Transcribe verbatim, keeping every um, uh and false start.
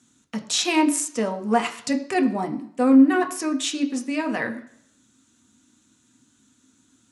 A chance still left, a good one, though not so cheap as the other.